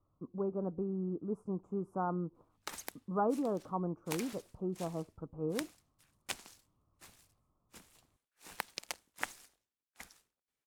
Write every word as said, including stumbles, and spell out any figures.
we're going to be listening to some radio commentary that Peter has prepared.